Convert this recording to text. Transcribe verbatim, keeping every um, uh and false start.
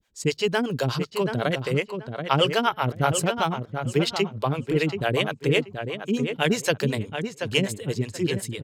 ᱥᱮᱪᱮᱫᱟᱱ ᱜᱟᱦᱟᱠ ᱠᱚ ᱫᱟᱨᱟᱭᱛᱮ ᱟᱞᱜᱟ ᱟᱨᱫᱟᱥ ᱥᱟᱠᱟᱢ ᱵᱮᱥᱴᱷᱤᱠ ᱵᱟᱝ ᱯᱮᱨᱮᱡ ᱫᱟᱲᱮᱭᱟᱜ ᱛᱮ ᱤᱧ ᱟᱹᱲᱤᱥ ᱟᱠᱟᱱᱟᱹᱧ ᱾ ᱜᱮᱥ ᱮᱡᱮᱱᱥᱤ ᱨᱟᱹᱥᱤᱭᱟᱹ